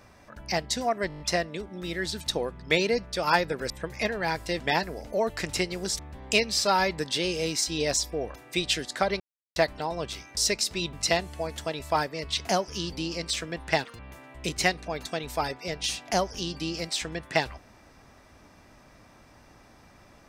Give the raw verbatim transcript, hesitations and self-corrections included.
and two hundred ten newton meters of torque mated to either wrist from interactive, manual, or continuous. Inside the J A C S four features cutting technology, six-speed ten point two five inch L E D instrument panel, a ten point two five inch L E D instrument panel,